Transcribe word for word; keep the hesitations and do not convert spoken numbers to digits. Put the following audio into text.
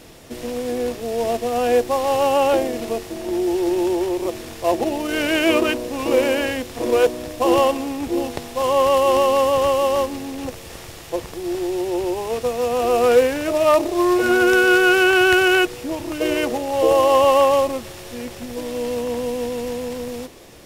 What I find but sure, a weary place pressed sun to sun, but could I ever reach reward secure?